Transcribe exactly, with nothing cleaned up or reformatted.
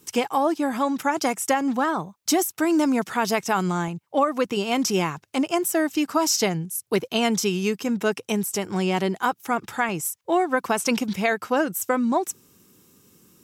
to get all your home projects done well. Just bring them your project online or with the Angie app and answer a few questions. With Angie, you can book instantly at an upfront price or request and compare quotes from multiple